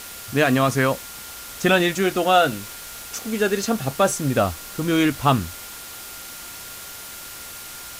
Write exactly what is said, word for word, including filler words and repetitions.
네, 안녕하세요. 지난 일주일 동안 축구 기자들이 참 바빴습니다. 금요일 밤